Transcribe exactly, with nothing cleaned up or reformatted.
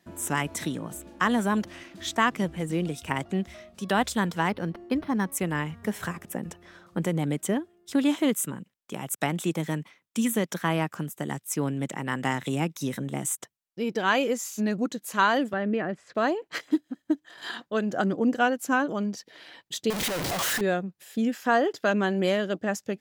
Zwei Trios, allesamt starke Persönlichkeiten, die deutschlandweit und international gefragt sind. Und in der Mitte Julia Hülsmann, die als Bandleaderin diese Dreierkonstellation miteinander reagieren lässt. Die drei ist eine gute Zahl, weil mehr als zwei und eine ungerade Zahl und steht vielleicht auch für Vielfalt, weil man mehrere Perspektiven